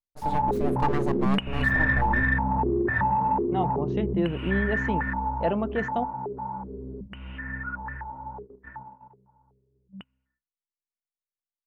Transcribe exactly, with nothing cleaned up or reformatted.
você já conseguiu ficar mais aberto, mais tranquilo, né? Não, com certeza. E assim, era uma questão...